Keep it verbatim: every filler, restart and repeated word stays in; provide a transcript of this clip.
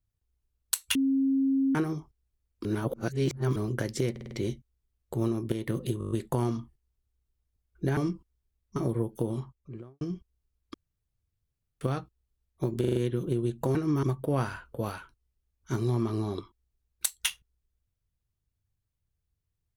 Dano ma gicamo gaceti kun obedo i wi kom dano ma oruko long cwak obedo i wi kom ma kwar kwar angom angom.